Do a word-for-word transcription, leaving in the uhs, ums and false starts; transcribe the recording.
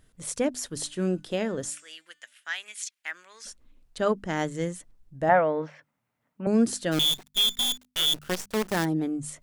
The steps were strewn carelessly with the finest emeralds, topazes, beryls, moonstones, and crystal diamonds.